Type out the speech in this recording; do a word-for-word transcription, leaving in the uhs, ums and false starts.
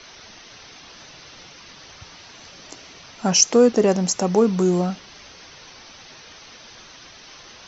а что это рядом с тобой было